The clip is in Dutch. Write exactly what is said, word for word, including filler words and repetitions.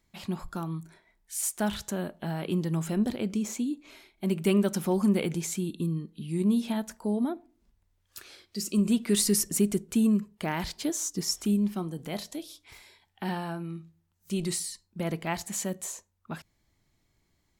nog kan starten uh, in de november-editie. En ik denk dat de volgende editie in juni gaat komen. Dus in die cursus zitten tien kaartjes, dus tien van de dertig, um, die dus bij de kaartenset... Wacht.